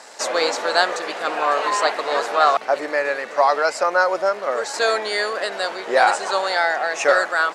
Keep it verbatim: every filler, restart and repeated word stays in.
Ways for them to become more recyclable as well. Have you made any progress on that with them? Or? We're so new in that we yeah. this is only our, our sure. third round.